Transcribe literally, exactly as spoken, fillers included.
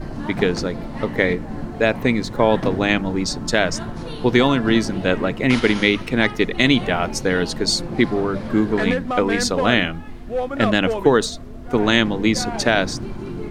because like, okay, that thing is called the Lamb-Elisa test. Well, the only reason that like anybody made connected any dots there is because people were Googling Elisa Lam. And then, of course, the Lamb-Elisa test